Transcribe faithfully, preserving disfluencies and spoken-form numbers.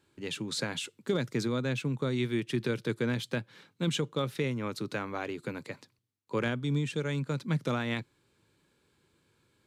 Egyes úszás. Következő adásunkkal jövő csütörtökön este, nem sokkal fél nyolc után várjuk Önöket. Korábbi műsorainkat megtalálják